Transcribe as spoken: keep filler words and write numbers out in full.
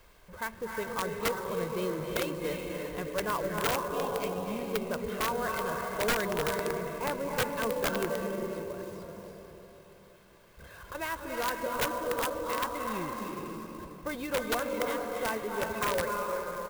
practicing our gifts on a daily basis, and if we're not walking and using the power and authority and everything else that He has given to us. I'm asking God to open up avenues for you to work and exercise in your power